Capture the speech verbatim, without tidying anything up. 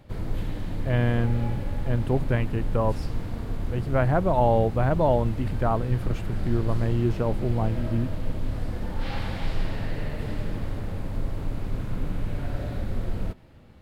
En, en toch denk ik dat, weet je, wij hebben al, wij hebben al een digitale infrastructuur waarmee je jezelf online